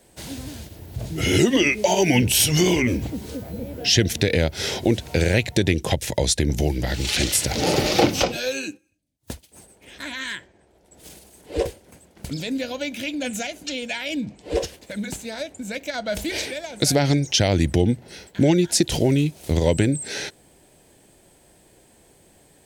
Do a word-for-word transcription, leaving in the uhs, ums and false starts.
Himmel, Arm und Zwirn, schimpfte er und reckte den Kopf aus dem Wohnwagenfenster. Schnell! Und wenn wir Robin kriegen, dann seifen wir ihn ein. Dann müsst ihr alten Säcke aber viel schneller sein. Es waren Charlie Bumm, Moni Zitroni, Robin